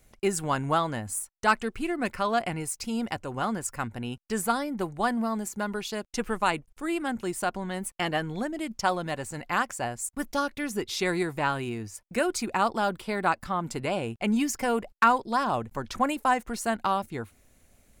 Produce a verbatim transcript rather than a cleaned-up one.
is One Wellness. Doctor Peter McCullough and his team at The Wellness Company designed the One Wellness membership to provide free monthly supplements and unlimited telemedicine access with doctors that share your values. Go to out loud care dot com today and use code OUTLOUD for twenty-five percent off your